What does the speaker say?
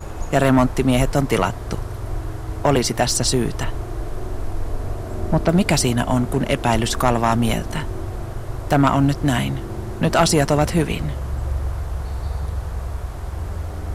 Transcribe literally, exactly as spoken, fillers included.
ja remonttimiehet on tilattu. Olisi tässä syytä. Mutta mikä siinä on, kun epäilys kalvaa mieltä? Tämä on nyt näin. Nyt asiat ovat hyvin.